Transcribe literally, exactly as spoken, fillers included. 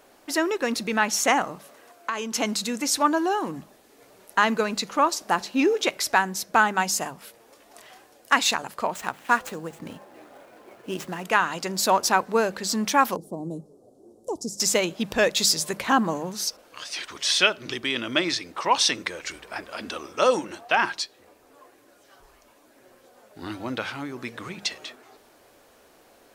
It was only going to be myself. I intend to do this one alone. I'm going to cross that huge expanse by myself. I shall, of course, have Fatu with me. He's my guide and sorts out workers and travel for me. That is to say, he purchases the camels. It would certainly be an amazing crossing, Gertrude, and, and alone at that. I wonder how you'll be greeted.